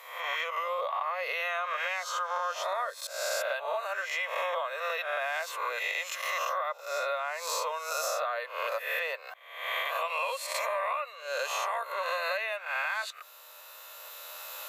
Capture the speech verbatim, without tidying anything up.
I am a master of martial arts. Spent one hundred G P on inlaid mass with intricate tribal designs sewn to the side with a fin. Become host to run, the shark of the land master.